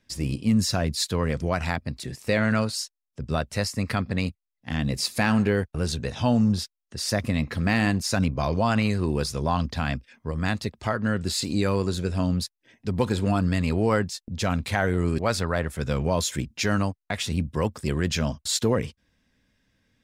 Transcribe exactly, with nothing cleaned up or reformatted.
the inside story of what happened to Theranos, the blood testing company, and its founder, Elizabeth Holmes, the second in command, Sunny Balwani, who was the longtime romantic partner of the C E O, Elizabeth Holmes. The book has won many awards. John Carreyrou was a writer for the Wall Street Journal. Actually, he broke the original story.